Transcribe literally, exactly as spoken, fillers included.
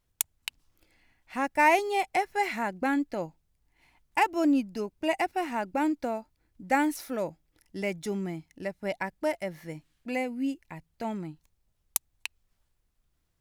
Ha kae nye eƒe ha gbãtɔ? Ebony do kple eƒe ha gbãtɔ Dance Floor le dzo me le ƒe akpe eve kple wuiatɔ̃ me.